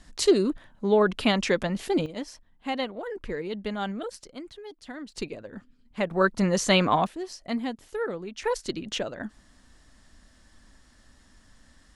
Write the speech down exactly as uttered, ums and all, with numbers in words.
Two, Lord Cantrip and Phineas had at one period been on most intimate terms together, had worked in the same office, and had thoroughly trusted each other.